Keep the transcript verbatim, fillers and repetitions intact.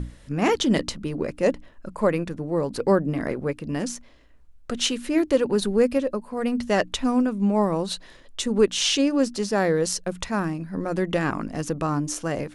Imagine it to be wicked, according to the world's ordinary wickedness, but she feared that it was wicked according to that tone of morals to which she was desirous of tying her mother down as a bond slave.